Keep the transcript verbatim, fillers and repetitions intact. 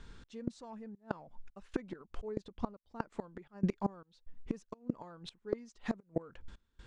Jim saw him now, a figure poised upon a platform behind the arms, his own arms raised heavenward.